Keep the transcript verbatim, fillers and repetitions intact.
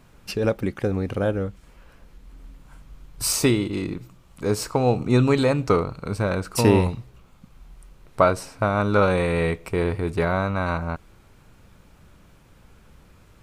Sí, la película es muy raro. Sí, es como, y es muy lento, o sea, es como, Sí, pasa lo de que se llevan a,